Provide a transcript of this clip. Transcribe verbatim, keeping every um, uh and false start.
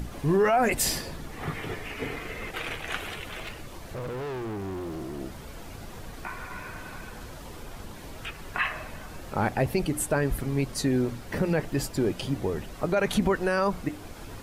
Right. Oh. I, I think it's time for me to connect this to a keyboard. I've got a keyboard now. The